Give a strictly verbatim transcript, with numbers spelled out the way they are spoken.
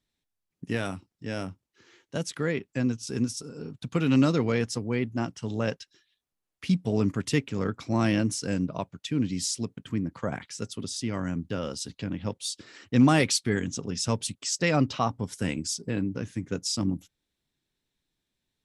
Yeah, yeah, that's great. And it's, and it's uh, to put it another way, it's a way not to let people in particular, clients and opportunities slip between the cracks. That's what a C R M does. It kind of helps, in my experience at least, helps you stay on top of things. And I think that's some of